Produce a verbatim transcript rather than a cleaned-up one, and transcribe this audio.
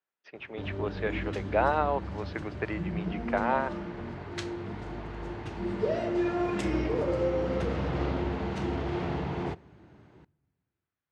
recentemente que você achou legal, que você gostaria de me indicar?